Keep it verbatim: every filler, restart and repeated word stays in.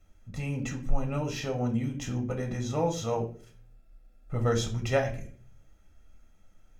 Dean two point oh show on YouTube, but it is also Perversible Jacket.